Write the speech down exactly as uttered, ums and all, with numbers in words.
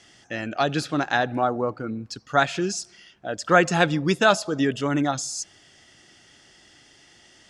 And I just want to add my welcome to Prashers. Uh, it's great to have you with us, whether you're joining us